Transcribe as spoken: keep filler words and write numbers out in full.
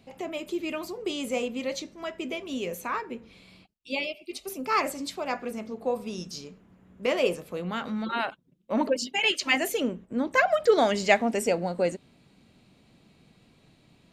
até meio que viram zumbis, e aí vira tipo uma epidemia, sabe? E aí eu fico tipo assim, cara, se a gente for olhar, por exemplo, o Covid, beleza, foi uma, uma, uma coisa diferente, mas assim, não tá muito longe de acontecer alguma coisa.